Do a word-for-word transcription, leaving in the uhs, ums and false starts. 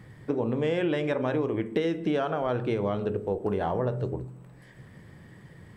இதுக்கு ஒன்றுமே இல்லைங்கிற மாதிரி ஒரு விட்டேத்தியான வாழ்க்கையை வாழ்ந்துட்டு போகக்கூடிய அவலத்தை கொடுக்கும்.